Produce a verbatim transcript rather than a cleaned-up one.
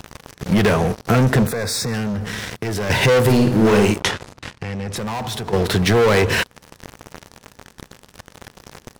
You don't. Unconfessed sin is a heavy weight, and it's an obstacle to joy.